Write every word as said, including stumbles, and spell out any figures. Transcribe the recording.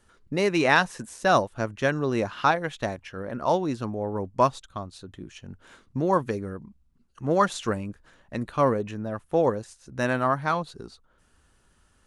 Nay, the ass itself have generally a higher stature and always a more robust constitution, more vigor, more strength, and courage in their forests than in our houses.